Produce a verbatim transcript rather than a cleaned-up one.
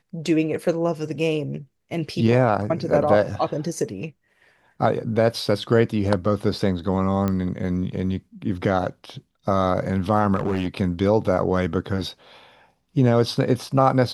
doing it for the love of the game, and people Yeah, wanted that that, au- that authenticity. I, that's that's great that you have both those things going on, and and and you you've got uh, an environment where you can build that way because you know it's it's not necessarily